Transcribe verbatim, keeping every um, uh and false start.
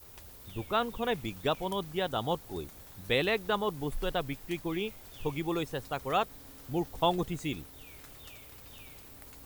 দোকানখনে বিজ্ঞাপনত দিয়া দামতকৈ বেলেগ দামত বস্তু এটা বিক্ৰী কৰি ঠগিবলৈ চেষ্টা কৰাত মোৰ খং উঠিছিল।